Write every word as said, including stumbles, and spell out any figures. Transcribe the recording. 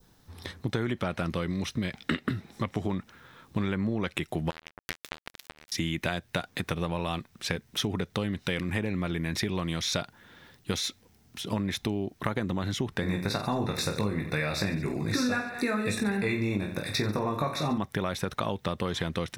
Mutta ylipäätään toi, musta me, mä puhun monelle muullekin kuin siitä, että, että tavallaan se suhde toimittajan on hedelmällinen silloin, jos, sä, jos onnistuu rakentamaan sen suhteen, niin että sä autat sitä toimittajaa sen duunissa. Kyllä, joo, just näin. Ei niin, että, että siinä on tavallaan kaksi ammattilaista, jotka auttaa toisiaan toista